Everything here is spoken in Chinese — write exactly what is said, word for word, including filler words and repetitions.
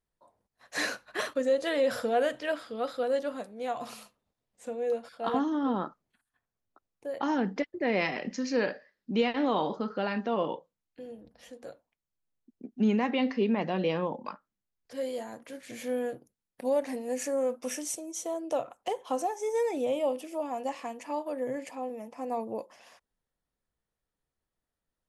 我觉得这里合的这合合的就很妙，所谓的荷兰哦对，哦，真的耶，就是莲藕和荷兰豆，嗯，是的，你那边可以买到莲藕吗？可以呀，这只是不过肯定是不是新鲜的，哎，好像新鲜的也有，就是我好像在韩超或者日超里面看到过，